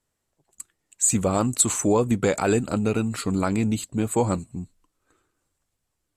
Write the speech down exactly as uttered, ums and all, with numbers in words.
Sie waren zuvor wie bei allen anderen schon lange nicht mehr vorhanden.